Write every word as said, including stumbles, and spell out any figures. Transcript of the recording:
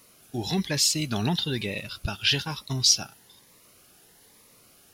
ou remplacé dans l'entre-deux-guerres par Gérard Ansart.